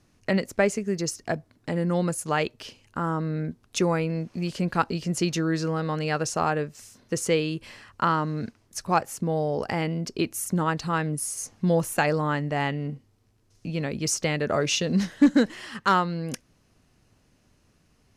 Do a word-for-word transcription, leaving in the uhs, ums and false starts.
and it's basically just a, an enormous lake. Um, join you can you can see Jerusalem on the other side of the sea. Um, it's quite small, and it's nine times more saline than, you know, your standard ocean. um,